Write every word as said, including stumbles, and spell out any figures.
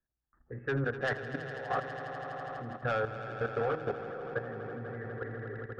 It shouldn't affect you a lot because the doors will be open and easier to